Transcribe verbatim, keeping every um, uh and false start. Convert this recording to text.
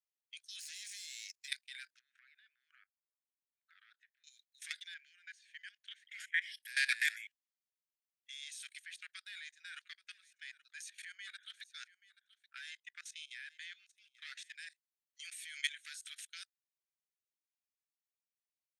Inclusive, tem aquele ator Wagner Moura. O cara, tipo, o Wagner Moura nesse filme é um traficante. É, isso, que fez Tropa de Elite, né? Era o Cabo da Nascimento. Desse filme ele é traficante. Aí, tipo assim, é meio um contraste, né? Em um filme ele faz o traficante.